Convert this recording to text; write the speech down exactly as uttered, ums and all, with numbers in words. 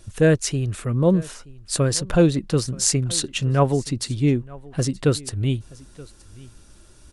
thirteen for a month, so I suppose it doesn't seem such a novelty to you as it does to me.